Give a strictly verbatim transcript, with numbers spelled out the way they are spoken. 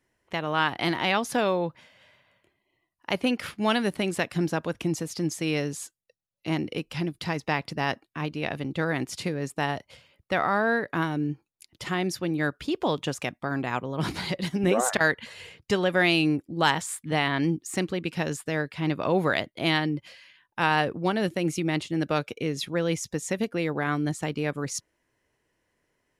that a lot. And I also, I think one of the things that comes up with consistency is, and it kind of ties back to that idea of endurance too, is that there are um, times when your people just get burned out a little bit and they right. start delivering less than simply because they're kind of over it. And uh, one of the things you mentioned in the book is really specifically around this idea of res-